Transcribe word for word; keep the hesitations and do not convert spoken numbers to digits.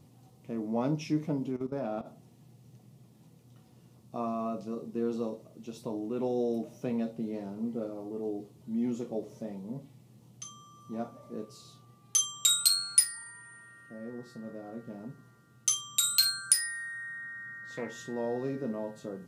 Okay, once you can do that, uh, the, there's a just a little thing at the end, a little musical thing. Yep, it's, okay, listen to that again. So slowly the notes are